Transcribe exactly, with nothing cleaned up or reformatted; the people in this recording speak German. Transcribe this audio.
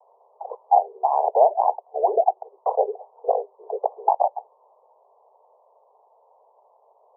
Ein Marder hat wohl an den Grenzleuten geknabbert.